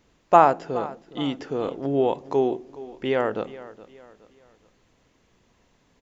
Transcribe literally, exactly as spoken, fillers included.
巴特、伊特、沃、沟、比尔德。